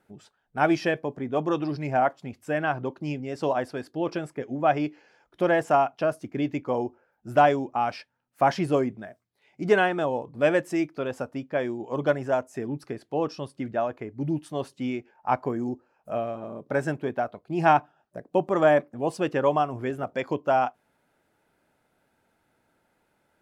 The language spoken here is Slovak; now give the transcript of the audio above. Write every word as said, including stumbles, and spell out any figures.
Navyše, popri dobrodružných a akčných scénach do knihy vniesol aj svoje spoločenské úvahy, ktoré sa časti kritikov zdajú až fašizoidné. Ide najmä o dve veci, ktoré sa týkajú organizácie ľudskej spoločnosti v ďalekej budúcnosti, ako ju e, prezentuje táto kniha. Tak poprvé, vo svete románu Hviezdna pechota